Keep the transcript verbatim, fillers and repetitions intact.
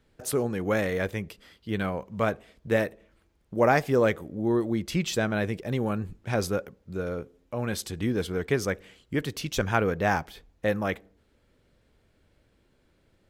that's the only way, I think, you know, but that what I feel like we're, we teach them, and I think anyone has the, the onus to do this with their kids, like you have to teach them how to adapt and like